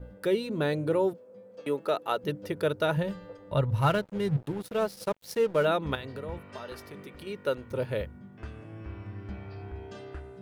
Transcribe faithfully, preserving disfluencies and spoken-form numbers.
कई मैंग्रोव प्रजातियों का आतिथ्य करता है और भारत में दूसरा सबसे बड़ा मैंग्रोव पारिस्थितिकी तंत्र है।